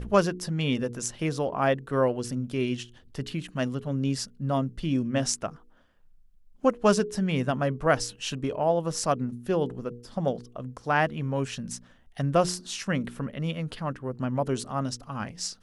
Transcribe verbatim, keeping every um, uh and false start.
was it to me that this hazel-eyed girl was engaged to teach my little niece non piu mesta? What was it to me that my breast should be all of a sudden filled with a tumult of glad emotions, and thus shrink from any encounter with my mother's honest eyes?